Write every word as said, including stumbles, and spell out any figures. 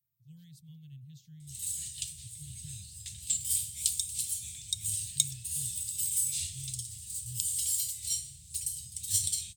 glorious moment in history before Paris.